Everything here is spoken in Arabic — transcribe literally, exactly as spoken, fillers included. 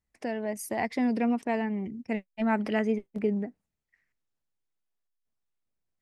اكتر، بس اكشن ودراما فعلا كريم عبد العزيز جدا.